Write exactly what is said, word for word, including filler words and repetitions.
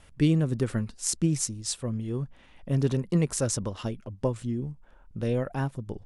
being of a different species from you and at an inaccessible height above you, they are affable.